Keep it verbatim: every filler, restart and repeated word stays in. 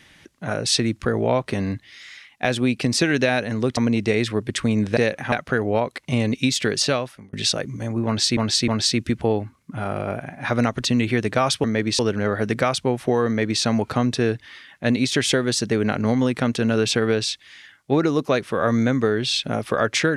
uh, city prayer walk. And as we considered that and looked how many days were between that, that prayer walk and Easter itself, and we're just like, man, we want to see, want to see, want to see people uh, have an opportunity to hear the gospel. Maybe some that have never heard the gospel before. Maybe some will come to an Easter service that they would not normally come to another service. What would it look like for our members, uh, for our church,